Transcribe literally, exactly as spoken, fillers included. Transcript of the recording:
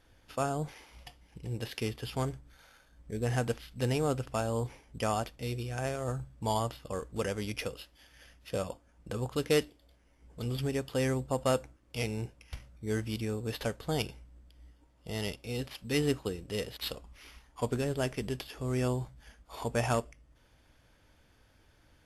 file, in this case this one. You're gonna have the, the name of the file .avi or moth or whatever you chose. So double click it, Windows Media Player will pop up and your video will start playing, and it, it's basically this. So hope you guys liked the tutorial, hope I helped